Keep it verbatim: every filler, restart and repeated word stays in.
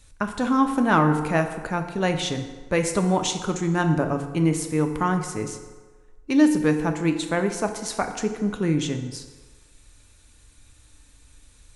After half an hour of careful calculation, based on what she could remember of Innisfield prices, Elizabeth had reached very satisfactory conclusions.